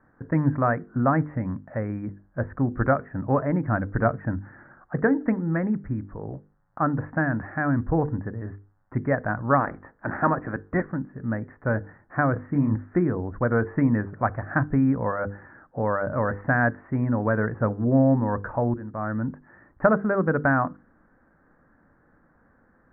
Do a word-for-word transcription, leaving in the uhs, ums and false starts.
things like lighting a, a school production or any kind of production, I don't think many people understand how important it is to get that right and how much of a difference it makes to how a scene feels, whether a scene is like a happy or a or a, or a sad scene, or whether it's a warm or a cold environment. Tell us a little bit about